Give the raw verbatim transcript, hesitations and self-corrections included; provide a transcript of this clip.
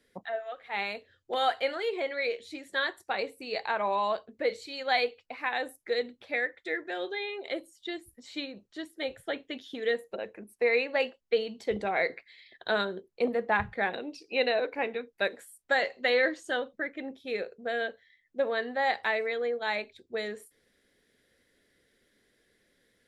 Oh, okay. Well, Emily Henry, she's not spicy at all, but she like has good character building. It's just she just makes like the cutest book. It's very like fade to dark um in the background, you know, kind of books. But they are so freaking cute. The the one that I really liked was